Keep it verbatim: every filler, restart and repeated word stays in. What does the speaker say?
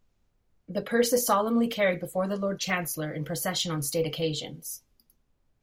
The purse is solemnly carried before the Lord Chancellor in procession on state occasions.